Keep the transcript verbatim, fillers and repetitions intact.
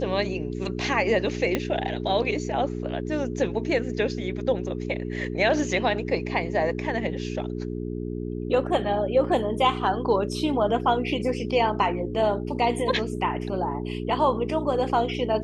什么影子啪一下就飞出来了，把我给笑死了。就是整部片子就是一部动作片，你要是喜欢你可以看一下，看得很爽。有可能有可能在韩国驱魔的方式就是这样，把人的不干净的东西打出来，然后我们中国的方式呢